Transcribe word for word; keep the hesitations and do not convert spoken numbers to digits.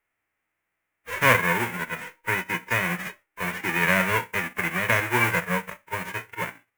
Harrow de los Pretty Things, considerado el primer álbum de rock conceptual.